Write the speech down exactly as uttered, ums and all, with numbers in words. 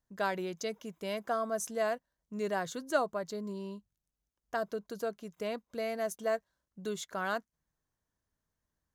गाडयेचें कितेंय काम आसल्यार निराशूच जावपाचें न्ही. तातूंत तुजो कितेंय प्लॅन आसल्यार दुश्काळांत